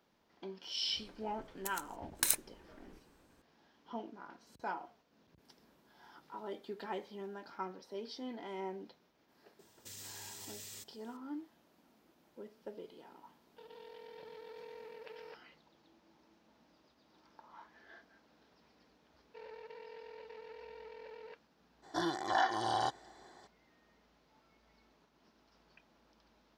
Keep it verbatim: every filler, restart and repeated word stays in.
And she won't know the difference. Hope not. So, I'll let you guys hear in the conversation and let's get on with the video.